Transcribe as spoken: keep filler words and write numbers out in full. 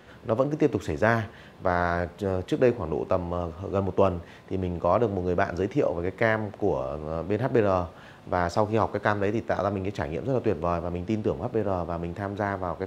nó vẫn cứ tiếp tục xảy ra. Và trước đây khoảng độ tầm gần một tuần thì mình có được một người bạn giới thiệu về cái cam của bên hát bê rờ. Và sau khi học cái cam đấy thì tạo ra mình cái trải nghiệm rất là tuyệt vời, và mình tin tưởng hát bê rờ và mình tham gia vào cái